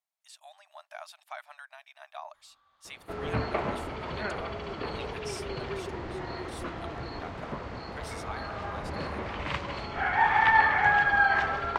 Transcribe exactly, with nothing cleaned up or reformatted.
is only one thousand five hundred ninety-nine dollars. Save three hundred dollars for the winter. Only at Sleep Number stores or sleep number dot com. Prices higher on last day.